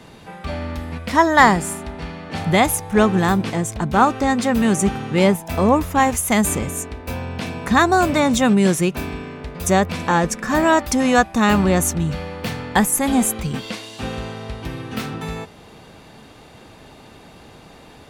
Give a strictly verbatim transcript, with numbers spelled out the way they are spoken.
Colors. This program is about to enjoy music with all five senses. Come and enjoy music that adds color to your time with me. Asenesty.